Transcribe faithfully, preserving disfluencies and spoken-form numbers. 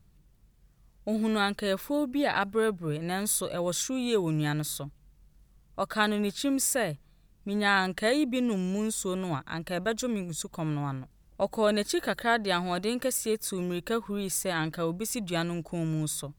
Ohunu ankaeɛfoɔ bi a abrɛbrɛ nanso ɛwɔ soro yie wɔ nnua no so. Ɔkaa no ne tirim sɛ, minyaa ankaa yi bi nom mu nsuo no a anka ɛbɛdwo me nsukɔm no ano. Ɔkɔɔ n'akyi kakra de ahoɔden kɛseɛ tuu mmirika hurii sɛ anka obesi dua no nkɔn mu so.